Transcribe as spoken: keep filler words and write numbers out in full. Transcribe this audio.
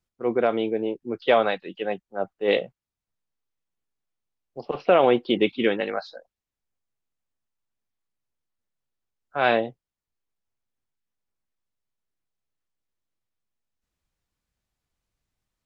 プログラミングに向き合わないといけないってなって、もうそしたらもう一気にできるようになりましたね。はい。